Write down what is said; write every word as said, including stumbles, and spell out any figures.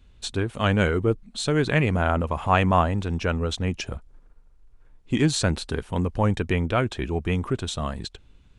Stiff, I know, but so is any man of a high mind and generous nature. He is sensitive on the point of being doubted or being criticized.